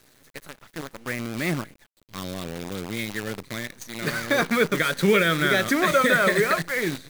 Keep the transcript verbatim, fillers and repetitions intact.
it's like I feel like a brand new man right now. Oh, wow, well, look, we ain't get rid of the plants, you know what I mean? We got two of them now. We got two of them now. We upgraded.